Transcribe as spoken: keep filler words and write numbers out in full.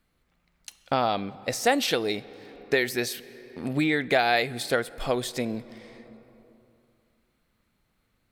um, essentially, there's this weird guy who starts posting